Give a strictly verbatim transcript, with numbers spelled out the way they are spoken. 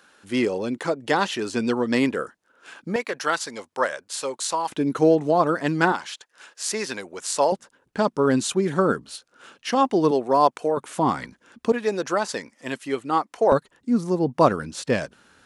veal and cut gashes in the remainder. Make a dressing of bread soaked soft in cold water and mashed. Season it with salt, pepper, and sweet herbs. Chop a little raw pork fine. Put it in the dressing, and if you have not pork, use a little butter instead.